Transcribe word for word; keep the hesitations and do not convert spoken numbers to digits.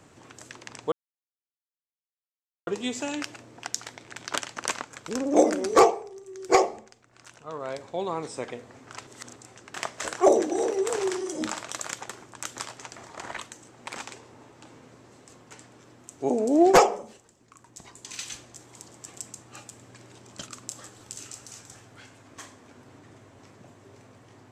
What, what did you say? Alright, hold on a second. Ooh.